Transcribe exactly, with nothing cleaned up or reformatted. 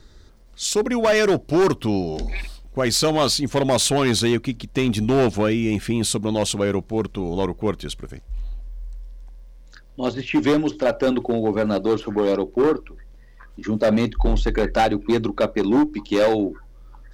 Sobre o aeroporto, quais são as informações aí, o que, que tem de novo aí, enfim, sobre o nosso aeroporto, Lauro Cortes, prefeito? Nós estivemos tratando com o governador sobre o aeroporto, juntamente com o secretário Pedro Capelupi, que é o